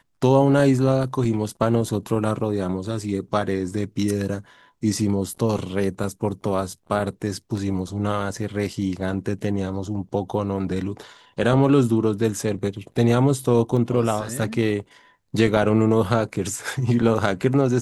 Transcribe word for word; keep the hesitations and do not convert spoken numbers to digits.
Toda una isla la cogimos para nosotros, la rodeamos así de paredes de piedra, hicimos torretas por todas partes, pusimos una base re gigante, teníamos un poconón de luz. Éramos los duros del server, teníamos todo ¿Oh, controlado hasta sí? que llegaron unos hackers y los hackers nos